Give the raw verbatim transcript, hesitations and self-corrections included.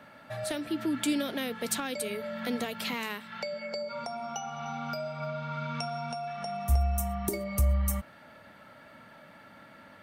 Some people do not know, but I do, and I care.